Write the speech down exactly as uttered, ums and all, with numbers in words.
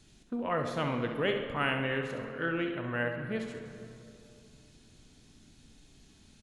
Who are some of the great pioneers of early American history?